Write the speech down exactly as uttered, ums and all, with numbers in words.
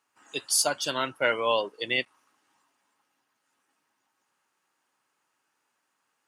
It's such an unfair world, innit?